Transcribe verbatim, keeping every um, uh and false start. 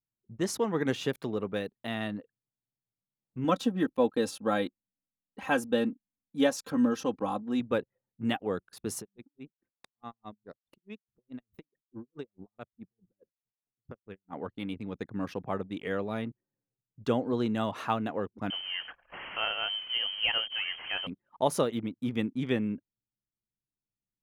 This one we're gonna shift a little bit, and much of your focus, right, has been, yes, commercial broadly, but network specifically. Um, Yeah. can you explain, I think really a lot of people that especially not working anything with the commercial part of the airline, don't really know how network planning. Also, even even even